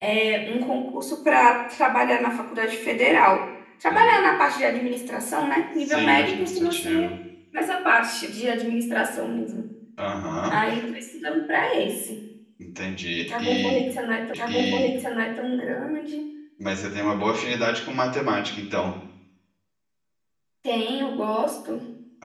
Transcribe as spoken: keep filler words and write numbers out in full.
é, um concurso para trabalhar na Faculdade Federal. Trabalhar na parte de administração, né? Nível Sim, médio costuma ser nessa parte de administração mesmo. Aham. Aí tô estudando para esse. Entendi. A E, concorrência não é tão, a e, concorrência não é tão grande. mas você tem uma boa afinidade com matemática, então. Tenho, gosto.